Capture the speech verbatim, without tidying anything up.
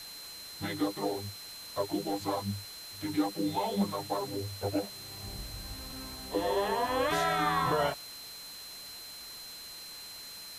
Megatron, aku bosan, jadi aku mau menamparmu. Apa? Oh.